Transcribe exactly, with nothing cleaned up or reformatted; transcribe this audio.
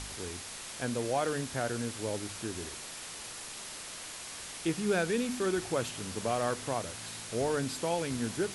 and the watering pattern is well distributed. If you have any further questions about our products or installing your drip